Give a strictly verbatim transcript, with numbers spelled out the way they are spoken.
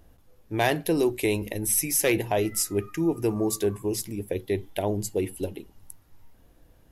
Mantaloking and Seaside Heights were two of the most adversely affected towns by flooding.